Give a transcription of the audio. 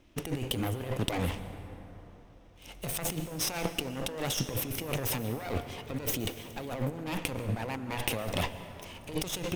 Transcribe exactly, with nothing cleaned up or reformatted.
de quemadura cutánea. Es fácil pensar que no todas las superficies rozan igual, es decir, hay algunas que resbalan más que otras. Esto se